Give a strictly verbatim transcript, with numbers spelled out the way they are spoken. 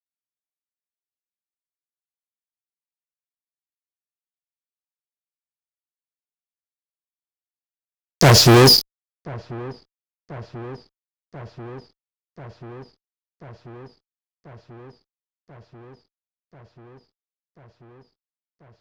Así es, así es, así es, así es, así es, así es, así es, así es, así es, así es, así es.